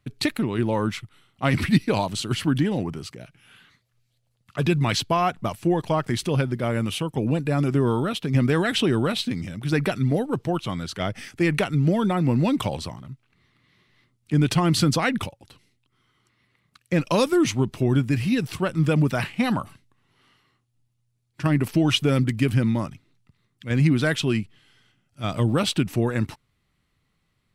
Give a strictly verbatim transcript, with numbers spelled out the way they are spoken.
particularly large I M P D officers were dealing with this guy. I did my spot. About four o'clock, they still had the guy in the circle, went down there. They were arresting him. They were actually arresting him because they'd gotten more reports on this guy. They had gotten more nine one one calls on him in the time since I'd called. And others reported that he had threatened them with a hammer, trying to force them to give him money. And he was actually uh, arrested for and